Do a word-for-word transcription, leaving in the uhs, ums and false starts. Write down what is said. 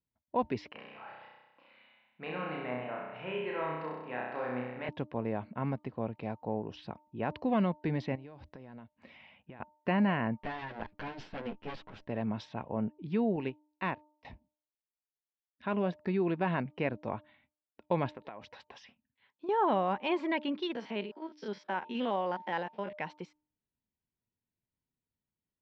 opiskelijoille. Minun nimeni on Heidi Rontu ja toimin Metropolia ammattikorkeakoulussa jatkuvan oppimisen johtajana. Ja tänään täällä kanssani keskustelemassa on Juuli Ärttö. Haluaisitko Juuli vähän kertoa omasta taustastasi? Joo, ensinnäkin kiitos Heidi kutsusta, ilo olla täällä podcastissa.